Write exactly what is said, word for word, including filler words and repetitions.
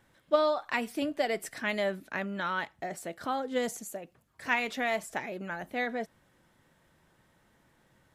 Well, I think that it's kind of, I'm not a psychologist, a psychiatrist, I'm not a therapist.